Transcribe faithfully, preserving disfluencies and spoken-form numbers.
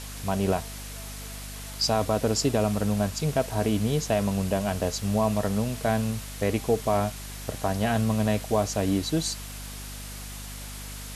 Manila. Sahabat Resi, dalam renungan singkat hari ini saya mengundang Anda semua merenungkan perikopa pertanyaan mengenai kuasa Yesus